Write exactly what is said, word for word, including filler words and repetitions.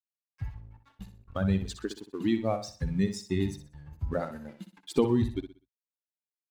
My name is Christopher Rivas, and this is Rounding Up Stories with